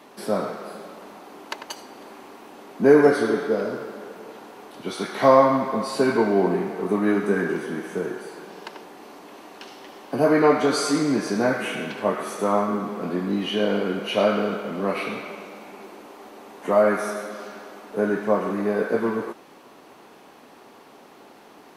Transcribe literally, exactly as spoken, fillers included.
Silence. No rhetoric there, just a calm and sober warning of the real dangers we face. And have we not just seen this in action in Pakistan and Indonesia and China and Russia? Driest early part of the year ever recorded.